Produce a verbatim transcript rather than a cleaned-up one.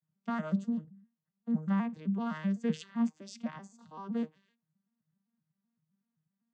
براتون اونقدری با ارزش هستش که از خواب